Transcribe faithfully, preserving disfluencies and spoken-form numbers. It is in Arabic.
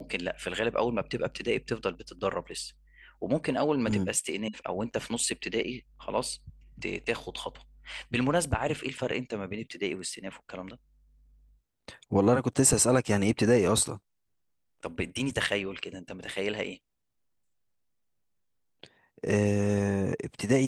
ممكن لا، في الغالب اول ما بتبقى ابتدائي بتفضل بتتدرب لسه. وممكن اول ما تبقى مم. استئناف او انت في نص ابتدائي خلاص ت- تاخد خطوه. بالمناسبه، عارف ايه الفرق انت ما بين ابتدائي واستئناف والكلام ده؟ والله انا كنت لسه اسالك يعني ايه ابتدائي اصلا. طب اديني تخيل كده، انت متخيلها ايه؟ آه ابتدائي